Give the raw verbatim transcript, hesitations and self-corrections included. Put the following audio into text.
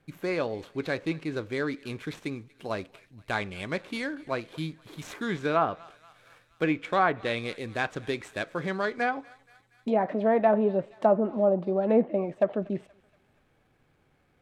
he fails, which I think is a very interesting, like, dynamic here. Like, he, he screws it up, but he tried, dang it, and that's a big step for him right now. Yeah, because right now he just doesn't want to do anything except for be